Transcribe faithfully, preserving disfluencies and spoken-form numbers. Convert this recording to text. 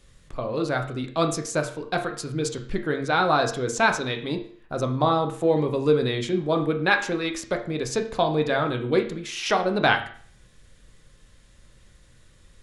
Pose, after the unsuccessful efforts of Mister Pickering's allies to assassinate me, as a mild form of elimination, one would naturally expect me to sit calmly down and wait to be shot in the back.